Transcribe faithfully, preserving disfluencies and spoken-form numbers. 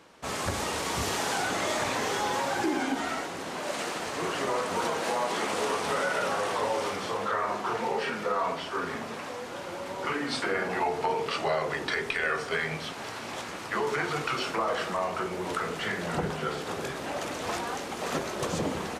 Please stay in your boats while we take care of things. Your visit to Splash Mountain will continue in just a bit.